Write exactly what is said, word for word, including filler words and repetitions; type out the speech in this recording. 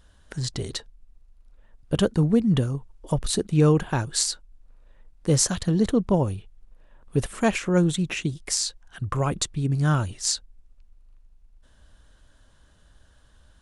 others did. But at the window opposite the old house, there sat a little boy with fresh rosy cheeks and bright beaming eyes.